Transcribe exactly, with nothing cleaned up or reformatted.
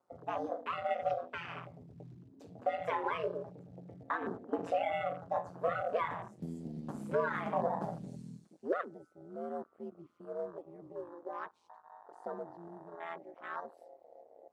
It's a language of material that's from ghosts. Slime words. You have this little creepy feeling that you're being watched, or someone's moving around your house.